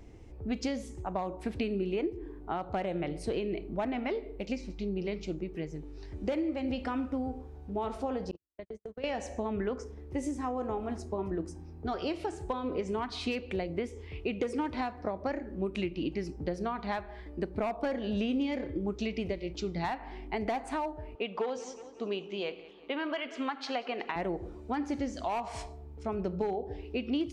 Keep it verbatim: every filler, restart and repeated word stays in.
which is about fifteen million uh, per ml. So in one milliliter, at least fifteen million should be present. Then when we come to morphology, that is the way a sperm looks, this is how a normal sperm looks. Now if a sperm is not shaped like this, it does not have proper motility, it is does not have the proper linear motility that it should have, and that's how it goes to meet the egg. Remember, it's much like an arrow. Once it is off from the bow, it needs